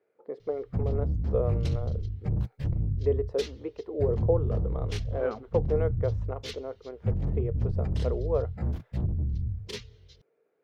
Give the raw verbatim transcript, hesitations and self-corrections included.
Teknisk mängd får man nästan... Det är lite så, vilket år kollade man? Ja. Befolkningen ökar snabbt, den ökar ungefär tre procent per år.